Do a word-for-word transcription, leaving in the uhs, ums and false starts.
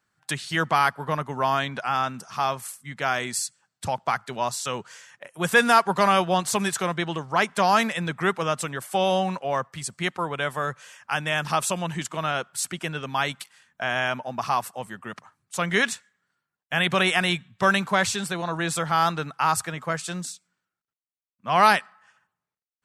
to hear back. We're going to go round and have you guys talk back to us. So within that, we're going to want somebody that's going to be able to write down in the group, whether that's on your phone or a piece of paper or whatever, and then have someone who's going to speak into the mic um, on behalf of your group. Sound good? Anybody, any burning questions? They want to raise their hand and ask any questions? All right.